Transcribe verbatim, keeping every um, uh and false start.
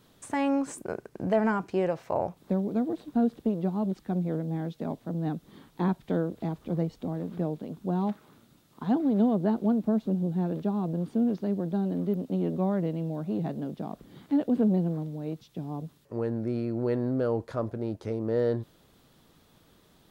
things, they're not beautiful. There, there were supposed to be jobs come here to Meyersdale from them after, after they started building. Well, I only know of that one person who had a job, and as soon as they were done and didn't need a guard anymore, he had no job. And it was a minimum wage job. When the windmill company came in,